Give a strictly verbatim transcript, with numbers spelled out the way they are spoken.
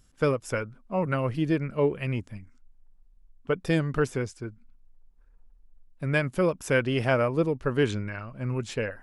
Philip said, "Oh no, he didn't owe anything." But Tim persisted. And then Philip said he had a little provision now and would share.